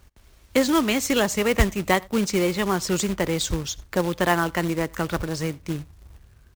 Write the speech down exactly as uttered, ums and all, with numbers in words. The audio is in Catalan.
És només si la seva identitat coincideix amb els seus interessos, que votaran el candidat que els representi.